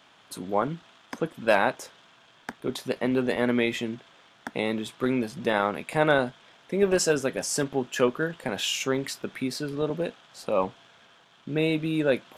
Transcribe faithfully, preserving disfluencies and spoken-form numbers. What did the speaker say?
It's one. Click that. Go to the end of the animation and just bring this down. It kind of, think of this as like a simple choker, kind of shrinks the pieces a little bit. So maybe like